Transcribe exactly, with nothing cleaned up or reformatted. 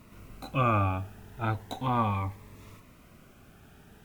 ቋ አቋ